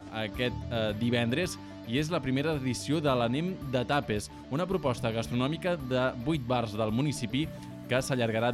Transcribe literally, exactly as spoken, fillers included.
aquest eh, divendres i és la primera edició de l'Anem de Tapes, una proposta gastronòmica de vuit bars del municipi que s'allargarà